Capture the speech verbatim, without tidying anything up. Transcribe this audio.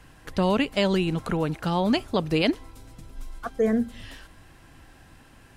Lektori Elīnu Kroņkalni. Labdien! Labdien!